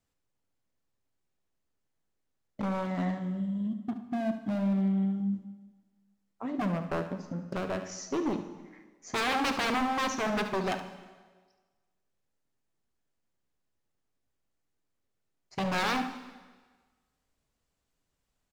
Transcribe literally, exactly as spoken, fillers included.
Eh, ay, no me puedo concentrar así. Sigamos con una segunda fila. ¿Sí, nada?